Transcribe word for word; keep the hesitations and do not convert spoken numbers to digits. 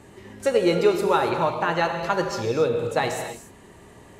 这个研究出来以后，大家他的结论不在